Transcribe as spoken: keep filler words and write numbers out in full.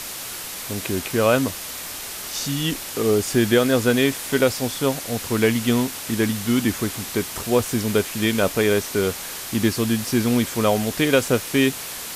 donc euh, Q R M, qui euh, ces dernières années fait l'ascenseur entre la Ligue un et la Ligue deux. Des fois ils font peut-être trois saisons d'affilée, mais après ils restent, euh, ils descendent une saison, ils font la remontée. Et là ça fait